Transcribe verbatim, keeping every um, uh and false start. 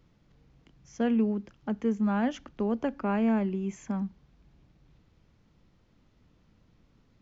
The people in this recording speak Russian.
салют а ты знаешь кто такая алиса